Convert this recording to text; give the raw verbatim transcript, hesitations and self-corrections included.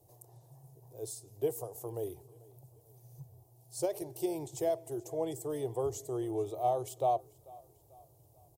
That's different for me. Second Kings chapter twenty-three and verse three was our stop